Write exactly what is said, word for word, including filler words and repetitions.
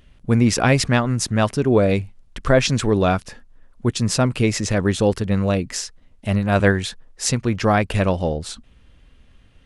When these ice mountains melted away, depressions were left, which in some cases have resulted in lakes, and in others, simply dry kettle holes.